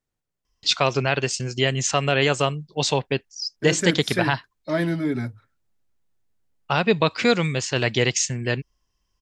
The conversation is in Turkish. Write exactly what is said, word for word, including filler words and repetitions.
Geç kaldı neredesiniz diyen insanlara yazan o sohbet Evet destek evet ekibi. şey, Ha. aynen öyle. Abi bakıyorum mesela gereksinimlerine.